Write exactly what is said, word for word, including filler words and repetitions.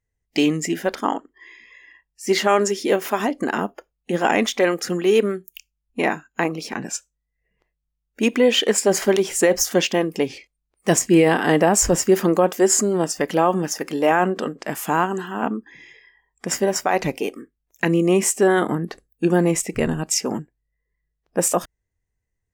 denen sie vertrauen. Sie schauen sich ihr Verhalten ab, ihre Einstellung zum Leben, ja, eigentlich alles. Biblisch ist das völlig selbstverständlich, dass wir all das, was wir von Gott wissen, was wir glauben, was wir gelernt und erfahren haben, dass wir das weitergeben an die nächste und übernächste Generation. Das ist auch